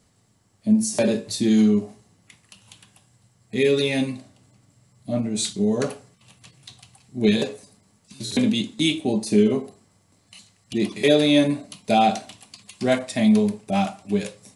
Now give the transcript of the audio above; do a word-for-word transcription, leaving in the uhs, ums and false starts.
and set it to alien underscore width is going to be equal to the alien dot rectangle dot width.